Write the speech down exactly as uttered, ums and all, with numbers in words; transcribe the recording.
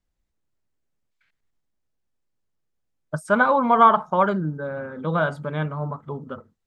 بس انا اول مره اعرف حوار اللغه الاسبانيه ان هو مطلوب ده.